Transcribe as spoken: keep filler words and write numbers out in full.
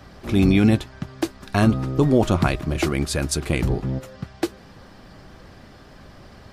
clean unit, and the water height measuring sensor cable.